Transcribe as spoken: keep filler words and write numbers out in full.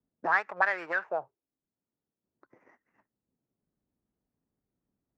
Ay, qué maravilloso.